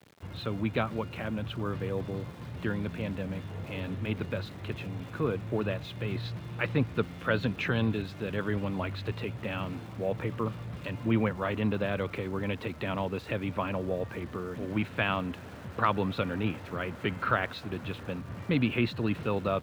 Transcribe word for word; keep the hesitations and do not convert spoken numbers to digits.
So we got what cabinets were available during the pandemic and made the best kitchen we could for that space. I think the present trend is that everyone likes to take down wallpaper, and we went right into that. Okay, we're gonna take down all this heavy vinyl wallpaper. Well, we found problems underneath, right? Big cracks that had just been maybe hastily filled up.